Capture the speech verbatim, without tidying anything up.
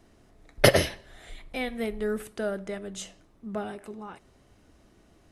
And they nerfed the damage by like a lot.